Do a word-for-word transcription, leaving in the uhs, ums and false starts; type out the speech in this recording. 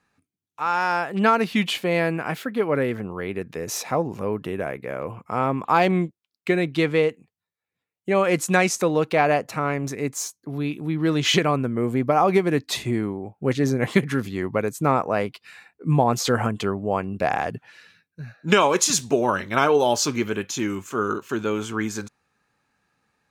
Uh, not a huge fan. I forget what I even rated this. How low did I go? Um, I'm gonna give it, you know, it's nice to look at at times. It's, we, we really shit on the movie, but I'll give it a two, which isn't a good review, but it's not like Monster Hunter one bad. No, it's just boring. And I will also give it a two for, for those reasons.